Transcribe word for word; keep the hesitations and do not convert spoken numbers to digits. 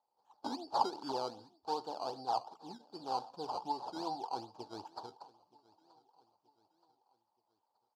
Ihm zu Ehren wurde ein nach ihm benanntes Museum eingerichtet.